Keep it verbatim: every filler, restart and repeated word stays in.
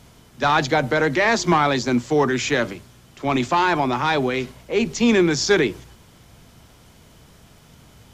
Dodge got better gas mileage than Ford or Chevy. twenty-five on the highway, eighteen in the city.